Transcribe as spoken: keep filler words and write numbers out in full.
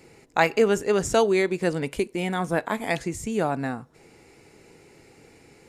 Like, it was it was so weird because when it kicked in, I was like, I can actually see y'all now.